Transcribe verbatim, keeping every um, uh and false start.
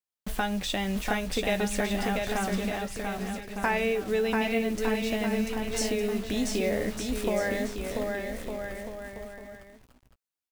function, trying to get a certain outcome. I really made an intention to be here for